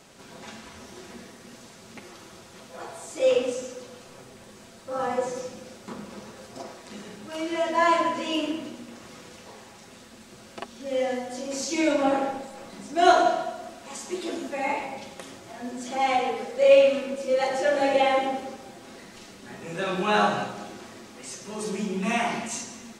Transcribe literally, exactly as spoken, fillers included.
Says, boys, when you're alive within, here tis humor, its milk has become fair, and tell within till I turn again. I knew them well. I suppose we met.